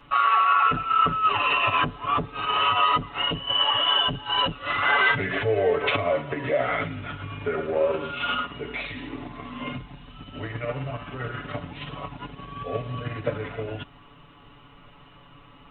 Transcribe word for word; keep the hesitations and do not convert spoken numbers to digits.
Before time began, there was the cube. We know not where it comes from, only that it holds